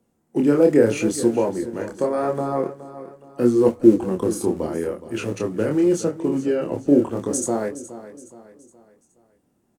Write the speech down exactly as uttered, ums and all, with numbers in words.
Ugye a legelső szoba, amit megtalálnál, ez az a póknak a szobája. És ha csak bemész, akkor ugye a póknak a száj